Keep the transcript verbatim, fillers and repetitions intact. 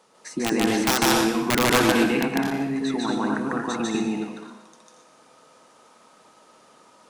Si al ensayo brota directamente su mayor conocimiento.